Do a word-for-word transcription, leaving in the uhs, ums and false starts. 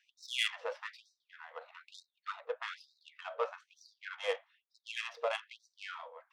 esas fechas, yo me imagino que la gente puede la pasa bien, si es para el niño, bueno,